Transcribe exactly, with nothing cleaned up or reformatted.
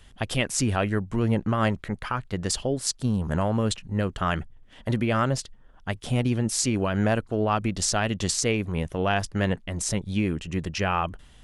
I can't see how your brilliant mind concocted this whole scheme in almost no time. And to be honest, I can't even see why Medical Lobby decided to save me at the last minute and sent you to do the job.